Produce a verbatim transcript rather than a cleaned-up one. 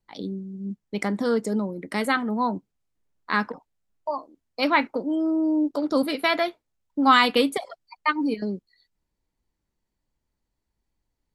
Tại về Cần Thơ chớ nổi được cái răng đúng không? À cũng cũng- kế hoạch cũng cũng thú vị phết đấy. Ngoài cái chợ cái răng thì ừ,